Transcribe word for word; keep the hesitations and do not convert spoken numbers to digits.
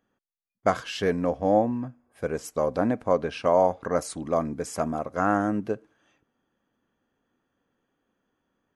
فرستادن پادشاه رسولان به سمرقند.